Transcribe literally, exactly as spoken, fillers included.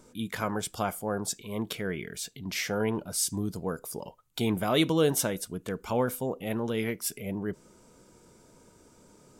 e-commerce platforms and carriers, ensuring a smooth workflow. Gain valuable insights with their powerful analytics and reports.